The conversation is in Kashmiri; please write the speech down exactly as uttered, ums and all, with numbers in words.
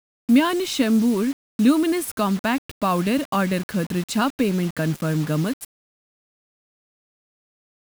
میانہِ شیمبور لِیومِنس کمپیکٹ پاوڈر آرڈرٕ خٲطرٕ چھا پیمیٚنٹ کنفٔرم گٔمٕژ؟